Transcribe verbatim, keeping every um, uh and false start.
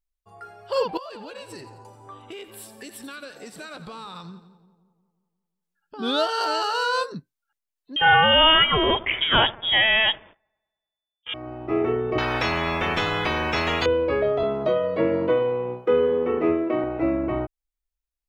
Oh boy, what is it? It's it's not a it's not a bomb. Mom!